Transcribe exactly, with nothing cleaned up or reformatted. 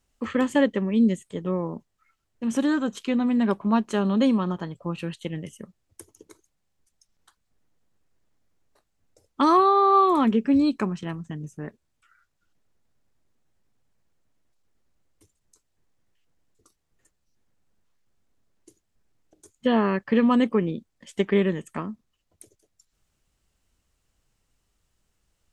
降らされてもいいんですけど、でもそれだと地球のみんなが困っちゃうので、今あなたに交渉してるんですよ。ああ、逆にいいかもしれませんね、それ。じゃあ、車猫にしてくれるんですか？